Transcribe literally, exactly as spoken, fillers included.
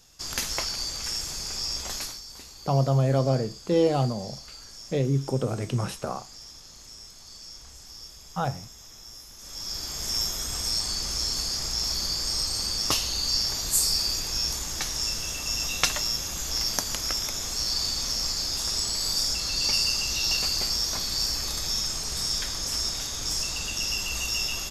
たまたま選ばれて、あの、えー行くことができました。はい。